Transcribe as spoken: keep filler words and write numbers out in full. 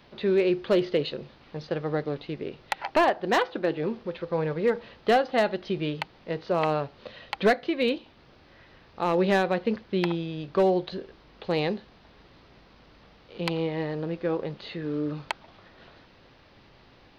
to a PlayStation instead of a regular T V. But the master bedroom, which we're going over here, does have a T V. It's uh, DirecTV. Uh, we have, I think, the gold plan. And let me go into